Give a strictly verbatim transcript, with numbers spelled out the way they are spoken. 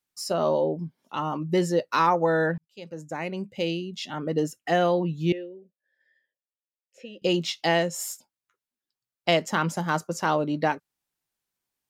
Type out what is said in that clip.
So um, visit our campus dining page. Um, it is L U T H S at thompson hospitality dot com.